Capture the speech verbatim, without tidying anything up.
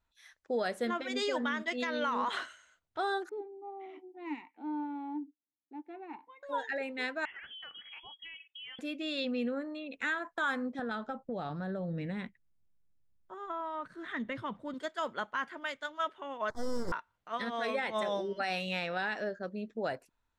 ผัวฉันเป็นเราไม่ได้คนอยู่บ้านด้วยจีกันเหรอ นเออคืองงอ่ะเออแล้วก็แบบเอออะไรนะแบบที่ดีมีนู่นนี่อ้าวตอนทะเลาะกับผัวเอามาลงไหมน่ะอ๋อคือหันไปขอบคุณก็จบแล้วป่ะทำไมต้องมาโพสต์อ่ะเอออ่ะเขาอยากงจะองวยไงว่าเออเขามีผัว